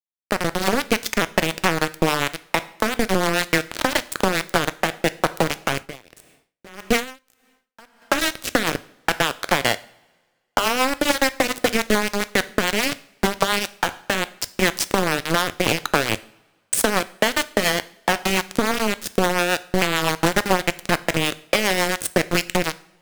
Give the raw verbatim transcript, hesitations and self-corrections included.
For a mortgage company California, at furthermore, your credit scores are affected for forty-five days. Now here's a third truth about credit. All the other things that you're doing with your credit might affect your score, not the inquiry. So a benefit of the employment score now with a mortgage company is that we can